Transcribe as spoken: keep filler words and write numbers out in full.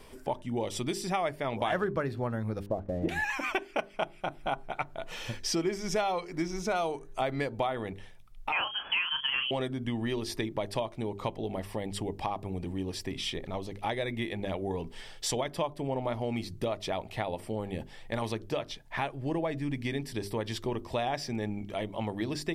fuck you are. So this is how I found well, Bible. Everybody's wondering who the fuck I am. So this is how this is how I met Byron. I wanted to do real estate by talking to a couple of my friends who were popping with the real estate shit. And I was like, I got to get in that world. So I talked to one of my homies, Dutch, out in California. And I was like, Dutch, how, what do I do to get into this? Do I just go to class and then I, I'm a real estate